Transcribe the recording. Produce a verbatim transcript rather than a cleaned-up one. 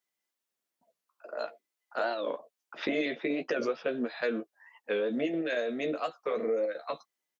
آآ آه، في في كذا فيلم حلو. آآ مين مين أكتر أك